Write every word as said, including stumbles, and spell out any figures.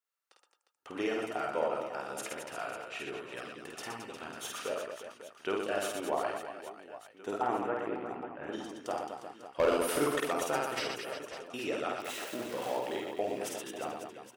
Problemet är bara att Alans karaktär, kirurgen, inte tänder på hennes själv. Don't ask me why. Den andra kvinnan, Rita, har en fruktansvärd personlighet, elak, obehaglig, ångestfridande.